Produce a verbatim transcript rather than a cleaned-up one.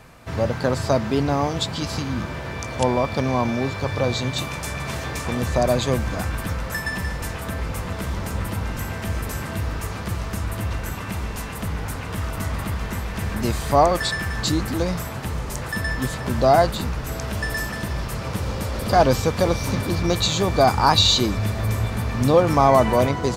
Agora eu quero saber na onde que se coloca numa música pra gente começar a jogar. Default, título, dificuldade. Cara, se eu quero simplesmente jogar, achei. Normal agora em P C.